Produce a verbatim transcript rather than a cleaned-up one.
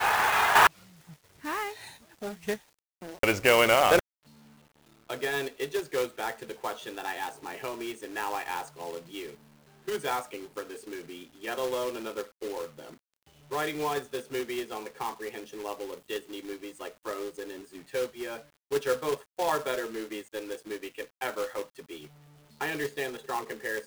Hi. Okay. What is going on? Again, it just goes back to the question that I asked my homies, and now I ask all of you. Who's asking for this movie, yet alone another four of them? Writing-wise, this movie is on the comprehension level of Disney movies like Frozen and Zootopia, which are both far better movies than this movie could ever hope to be. I understand the strong comparison